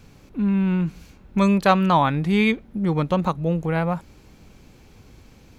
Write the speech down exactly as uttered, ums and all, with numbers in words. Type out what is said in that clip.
อืมมึงจำหนอนที่อยู่บนต้นผักบุ้งกูได้ปะ